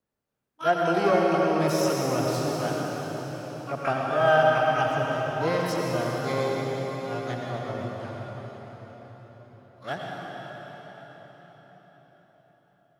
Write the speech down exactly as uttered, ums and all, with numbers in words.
Dan beliau menulis sebuah surat kepada Pak Mahfud M D sebagai Menko Polhukam. Ya.